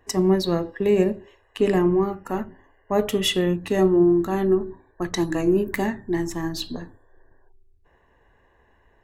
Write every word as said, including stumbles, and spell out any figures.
Mwezi wa Aprili kila mwaka watu husherehekea muungano wa Tanganyika na Zanzibar.